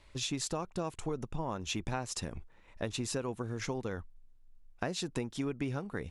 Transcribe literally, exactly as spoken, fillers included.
As she stalked off toward the pond, she passed him, and she said over her shoulder, "I should think you would be hungry."